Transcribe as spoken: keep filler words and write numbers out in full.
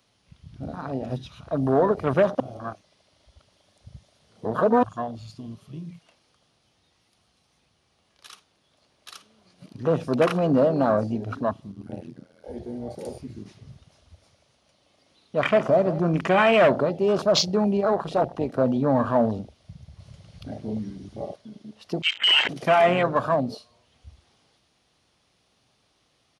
Nou, ja, hij is een behoorlijke vechter. Ja. De ganzen stonden flink. Les wordt ook minder, hè, nou, als die beslag van ja, gek hè, dat doen die kraaien ook, hè. Het eerste wat ze doen, die ogen uitpikken, die jonge ganzen. Stuk kraaien op een gans.